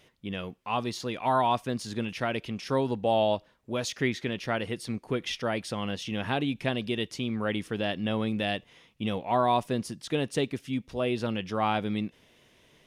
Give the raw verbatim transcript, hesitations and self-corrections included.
you know, obviously our offense is going to try to control the ball. West Creek's going to try to hit some quick strikes on us. You know, how do you kind of get a team ready for that, knowing that, you know, our offense, it's going to take a few plays on a drive? I mean,